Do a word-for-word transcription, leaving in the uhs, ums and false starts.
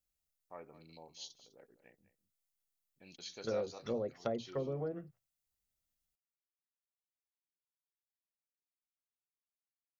probably the most out of everything. And just because that's like, like side scroller win.